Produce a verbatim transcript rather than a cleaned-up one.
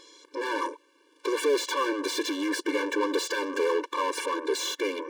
Now, for the first time, the city youth began to understand the old Pathfinder's scheme.